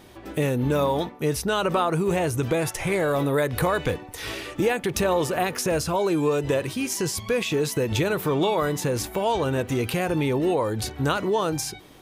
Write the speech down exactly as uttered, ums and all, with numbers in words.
And no, it's not about who has the best hair on the red carpet. The actor tells Access Hollywood that he's suspicious that Jennifer Lawrence has fallen at the Academy Awards not once,